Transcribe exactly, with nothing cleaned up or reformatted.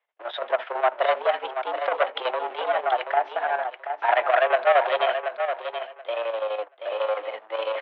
Nosotros fuimos tres días distintos porque en un día no alcanza a recorrerlo todo. Tiene, tiene eh, eh, desde